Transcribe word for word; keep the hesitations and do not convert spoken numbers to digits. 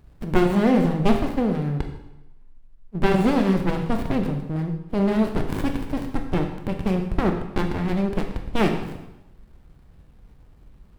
Deseos ambiciosos. Deseos bajo Sigismund, who knows that Sixtus the Fifth became Pope after having kept faith.